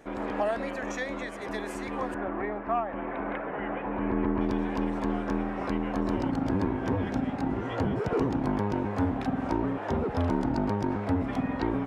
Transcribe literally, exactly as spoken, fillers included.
Parameter changes into the sequence in real time.